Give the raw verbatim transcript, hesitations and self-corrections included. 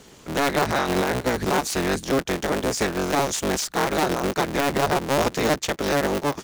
दिया गया है इंग्लैंड के खिलाफ सीरीज जो टी ट्वेंटी सीरीज है उसमें स्कॉटलैंड नाम का दिया गया है। बहुत ही अच्छे प्लेयर उनको